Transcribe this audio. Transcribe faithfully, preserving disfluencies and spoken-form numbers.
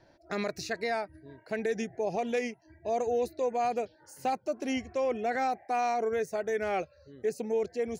ਅੰਮ੍ਰਿਤ ਛਕਿਆ ਖੰਡੇ ਦੀ ਪਹੁਲ ਲਈ। ਔਰ ਉਸ ਤੋਂ ਬਾਅਦ ਸੱਤ ਤਰੀਕ ਤੋਂ ਲਗਾਤਾਰ ਉਰੇ ਸਾਡੇ ਨਾਲ ਇਸ ਮੋਰਚੇ ਨੂੰ